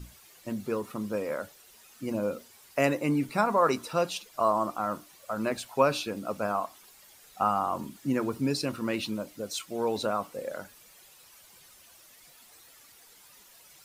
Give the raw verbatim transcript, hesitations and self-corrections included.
and build from there, you know, and, and you've kind of already touched on our, our next question about, um, you know, with misinformation that, that swirls out there.